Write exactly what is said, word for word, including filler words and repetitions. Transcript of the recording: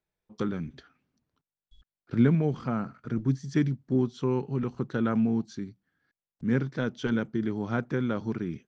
Scotland. Re lemoga re botsitse dipotso go lekgotla la motse mme re tla tswela pele go hatella hore